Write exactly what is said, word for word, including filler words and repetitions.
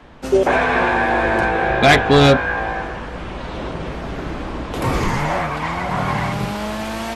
Backflip.